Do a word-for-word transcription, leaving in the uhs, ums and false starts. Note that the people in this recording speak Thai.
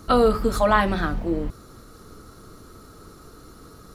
เออคือเขาไลน์มาหากู